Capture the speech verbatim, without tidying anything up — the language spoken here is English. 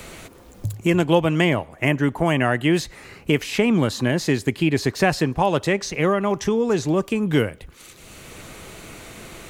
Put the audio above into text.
In the Globe and Mail, Andrew Coyne argues, if shamelessness is the key to success in politics, Erin O'Toole is looking good.